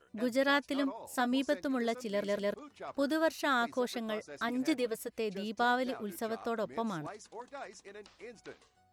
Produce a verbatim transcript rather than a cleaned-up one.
ഗുജറാത്തിലും സമീപത്തുമുള്ള ചിലർ പുതുവർഷ ആഘോഷങ്ങൾ അഞ്ച് ദിവസത്തെ ദീപാവലി ഉത്സവത്തോടൊപ്പമാണ്.